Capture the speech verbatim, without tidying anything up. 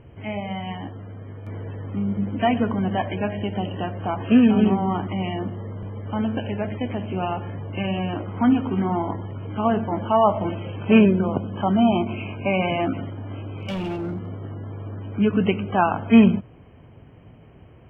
えー、大学の学生たちだった。うんうん、あの、えー、あの学生たちは、えー、翻訳のパワーポイント、パワーポイントのため、えーえー、よくできた。うん